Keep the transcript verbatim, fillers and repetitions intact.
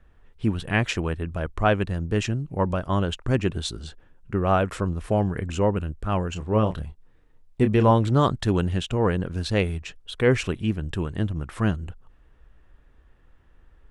He was actuated by private ambition or by honest prejudices, derived from the former exorbitant powers of royalty. It belongs not to an historian of his age, scarcely even to an intimate friend.